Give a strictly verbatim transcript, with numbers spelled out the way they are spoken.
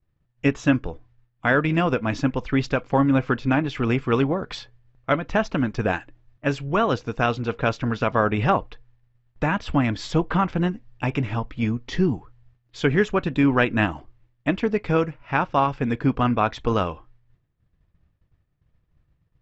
It's simple. I already know that my simple three-step formula for tinnitus relief really works. I'm a testament to that, as well as the thousands of customers I've already helped. That's why I'm so confident I can help you too. So here's what to do right now. Enter the code half off in the coupon box below.